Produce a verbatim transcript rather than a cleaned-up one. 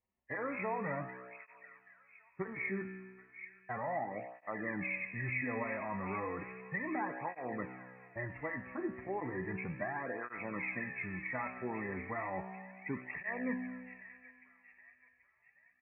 Arizona couldn't shoot at all against U C L A on the road. Came back home and played pretty poorly against a bad Arizona State team. Shot poorly as well. So ten